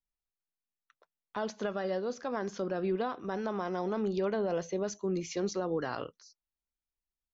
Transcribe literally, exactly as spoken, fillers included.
Els treballadors que van sobreviure van demanar una millora de les seves condicions laborals.